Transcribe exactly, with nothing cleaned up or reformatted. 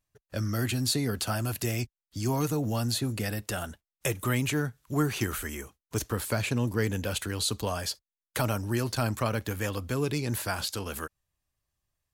Emergency or time of day, you're the ones who get it done. At Grainger, we're here for you with professional-grade industrial supplies. Count on real-time product availability and fast delivery.